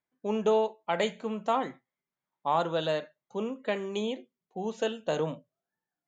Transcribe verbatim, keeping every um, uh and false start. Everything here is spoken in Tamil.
உண்டோ அடைக்கும் தாழ்? ஆர்வலர் புன்கண்ணீர் பூசல் தரும்.